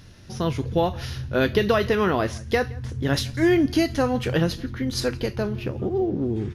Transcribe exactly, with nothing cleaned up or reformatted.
je crois. Euh, quête de item, il en reste quatre. Il reste une quête aventure. Il reste plus qu'une seule quête aventure. Oh.